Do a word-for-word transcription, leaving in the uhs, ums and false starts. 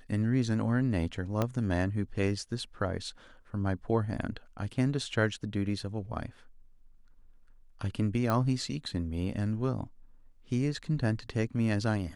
In reason or in nature, love the man who pays this price for my poor hand. I can discharge the duties of a wife. I can be all he seeks in me, and will. He is content to take me as I am.